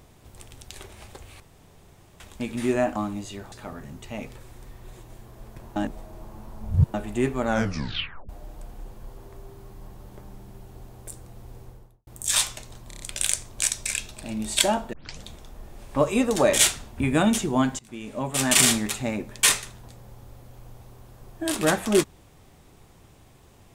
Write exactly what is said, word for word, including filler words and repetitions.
You can do that as long as you're covered in tape. Uh, if you did what I and you stopped it. Well, either way, you're going to want to be overlapping your tape roughly